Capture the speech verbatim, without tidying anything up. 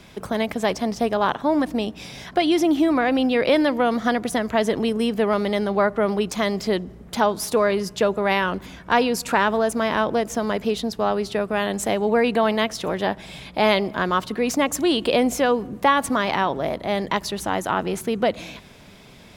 the clinic because I tend to take a lot home with me. But using humor, I mean, you're in the room one hundred percent present. We leave the room, and in the workroom, we tend to tell stories, joke around. I use travel as my outlet, so my patients will always joke around and say, well, where are you going next, Georgia? And I'm off to Greece next week. And so that's my outlet, and exercise, obviously. But